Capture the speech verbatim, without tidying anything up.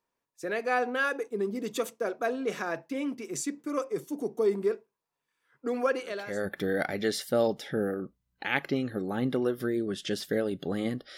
Sénégal naaɓe ina jiɗi coftal ɓalli haa teŋti e sippiro e fuku koyngel. Ɗum waɗi Ela character, I just felt her acting, her line delivery was just fairly bland.